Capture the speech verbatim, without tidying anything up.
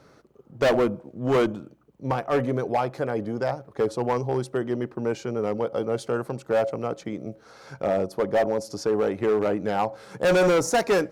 that would, would my argument, why can I do that? Okay, so one, Holy Spirit gave me permission, and I went, and I started from scratch. I'm not cheating. Uh, it's what God wants to say right here, right now. And then the second